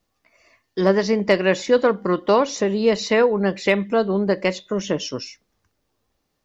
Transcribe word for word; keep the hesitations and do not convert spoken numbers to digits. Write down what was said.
La desintegració del protó seria ser un exemple d'un d'aquests processos.